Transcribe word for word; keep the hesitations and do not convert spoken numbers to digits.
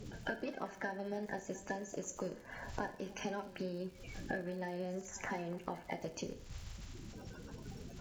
A bit of government assistance is good, but it cannot be a reliance kind of attitude.